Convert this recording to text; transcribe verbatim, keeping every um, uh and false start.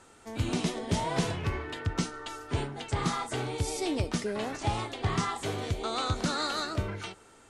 Sing it, girl.